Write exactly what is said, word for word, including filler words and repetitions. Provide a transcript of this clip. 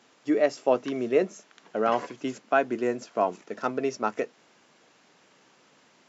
U S forty millions, around fifty-five billions from the company's market.